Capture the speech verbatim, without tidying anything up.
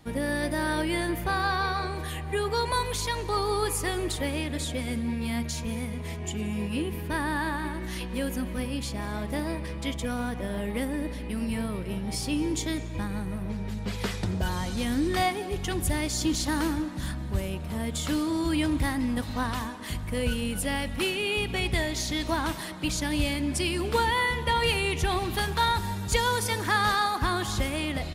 我得到远方，如果梦想不曾坠落悬崖，且举一发，又怎会晓得执着的人拥有隐形翅膀？把眼泪种在心上，会开出勇敢的花，可以在疲惫的时光，闭上眼睛闻到一种芬芳，就像好好睡了。